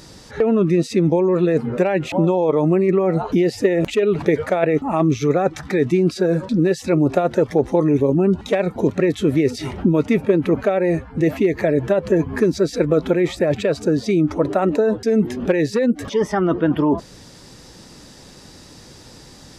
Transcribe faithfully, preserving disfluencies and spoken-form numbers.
Unul din simbolurile dragi nouă românilor este cel pe care am jurat credință nestrămutată poporului român, chiar cu prețul vieții. Motiv pentru care de fiecare dată când se sărbătorește această zi importantă, sunt prezent. Ce înseamnă pentru